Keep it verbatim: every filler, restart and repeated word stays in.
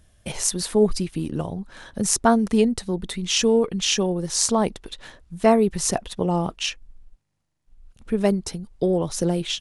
This was forty feet long, and spanned the interval between shore and shore with a slight but very perceptible arch, preventing all oscillation.